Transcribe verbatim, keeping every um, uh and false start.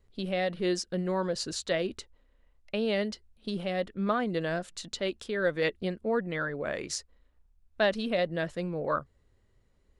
he had his enormous estate, and he had mind enough to take care of it in ordinary ways, but he had nothing more.